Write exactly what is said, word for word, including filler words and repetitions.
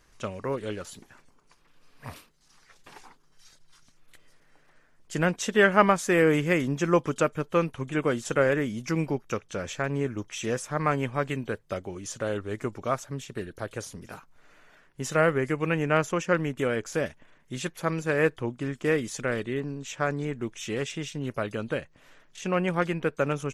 정으로 열렸습니다. 지난 칠일 하마스에 의해 인질로 붙잡혔던 독일과 이스라엘의 이중 국적자 샤니 룩시의 사망이 확인됐다고 이스라엘 외교부가 삼십일 밝혔습니다. 이스라엘 외교부는 이날 소셜미디어 X에 이십삼 세의 독일계 이스라엘인 샤니 룩시의 시신이 발견돼 신원이 확인됐다는 소식